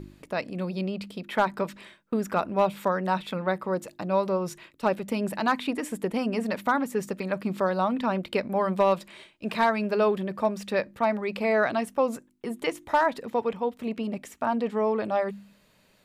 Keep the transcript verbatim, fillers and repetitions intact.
that, you know, you need to keep track of who's gotten what for national records and all those type of things. And actually, this is the thing, isn't it? Pharmacists have been looking for a long time to get more involved in carrying the load when it comes to primary care. And I suppose, is this part of what would hopefully be an expanded role in Ireland?